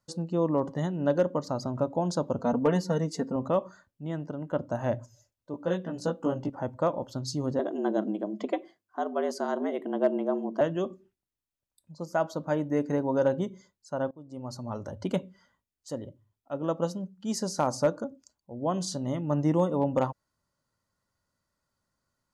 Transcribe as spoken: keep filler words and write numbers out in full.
प्रश्न की ओर लौटते हैं। नगर प्रशासन का कौन सा प्रकार बड़े शहरी क्षेत्रों का नियंत्रण करता है? तो करेक्ट आंसर पच्चीस का ऑप्शन सी हो जाएगा, नगर निगम। ठीक है, हर बड़े शहर में एक नगर निगम होता है जो तो साफ सफाई देख रेख वगैरह की सारा कुछ जिम्मा संभालता है। ठीक है, चलिए अगला प्रश्न, किस शासक वंश ने मंदिरों एवं ब्राह्मण